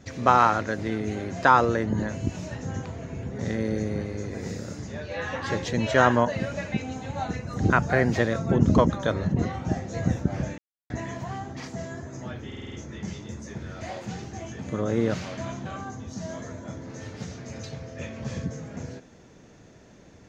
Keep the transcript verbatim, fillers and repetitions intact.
bar di Tallinn. E ci accingiamo a prendere un cocktail. Pure io.